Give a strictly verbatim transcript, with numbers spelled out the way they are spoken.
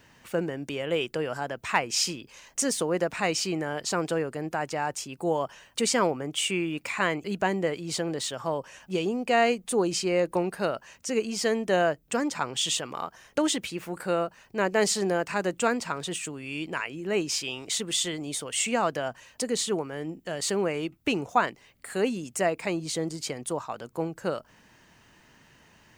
分门别类都有它的派系。这所谓的派系呢，上周有跟大家提过，就像我们去看一般的医生的时候，也应该做一些功课。这个医生的专长是什么？都是皮肤科，那但是呢，他的专长是属于哪一类型？是不是你所需要的？这个是我们呃身为病患可以在看医生之前做好的功课。